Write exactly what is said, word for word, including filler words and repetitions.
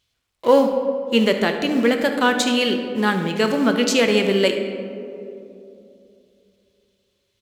ஓ, இந்த தட்டின் விளக்க காட்சியில் நான் மிகவும் மகிழ்ச்சி அடையவில்லை.